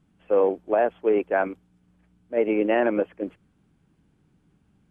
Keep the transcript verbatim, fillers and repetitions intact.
So last week I made a unanimous consent